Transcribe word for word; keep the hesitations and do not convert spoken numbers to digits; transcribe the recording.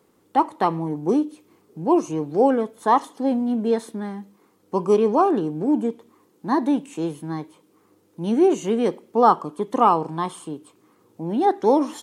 Так тому и быть, Божья воля, царство им небесное. Погоревали и будет, надо и честь знать. Не весь же век плакать и траур носить. У меня тоже